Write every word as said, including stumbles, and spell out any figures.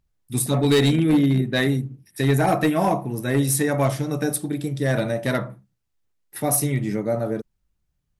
dos tabuleirinhos e daí você ia dizer, ah, tem óculos, daí você ia baixando até descobrir quem que era, né? Que era facinho de jogar, na verdade.